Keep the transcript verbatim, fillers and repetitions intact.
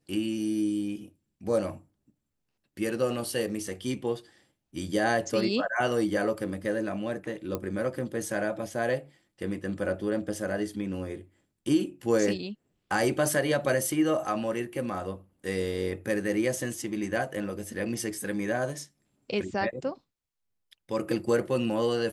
y bueno, pierdo, no sé, mis equipos y ya estoy Sí. parado y ya lo que me queda es la muerte, lo primero que empezará a pasar es que mi temperatura empezará a disminuir. Y pues Sí. ahí pasaría parecido a morir quemado. Eh, perdería sensibilidad en lo que serían mis extremidades, primero, Exacto. porque el cuerpo en modo de